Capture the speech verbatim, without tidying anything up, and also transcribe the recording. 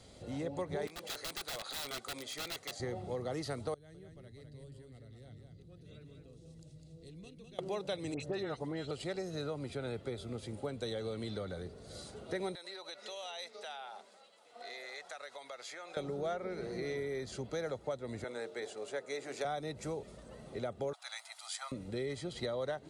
Y es porque hay mucha gente trabajando, hay comisiones que se organizan todo el año para que todo sea una realidad, ¿no? ¿Cuánto será el monto? El monto que aporta el Ministerio en los convenios sociales es de dos millones de pesos, unos cincuenta y algo de mil dólares. Tengo entendido que toda esta, eh, esta reconversión del lugar eh, supera los cuatro millones de pesos, o sea que ellos ya han hecho el aporte a la institución de ellos y ahora